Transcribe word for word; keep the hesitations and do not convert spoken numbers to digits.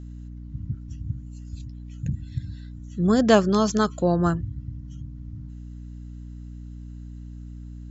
Мы давно знакомы.